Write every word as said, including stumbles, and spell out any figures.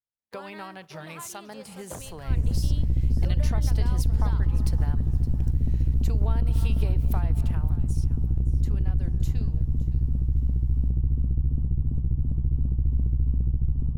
Going on a journey, summoned his slaves and entrusted his property to them. To one he gave five talents, to another two.